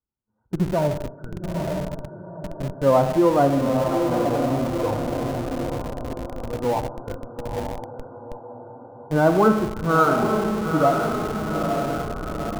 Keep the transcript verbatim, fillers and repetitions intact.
because I have the truth. And so I feel like I'm going to go off the script. And I want us to turn to that.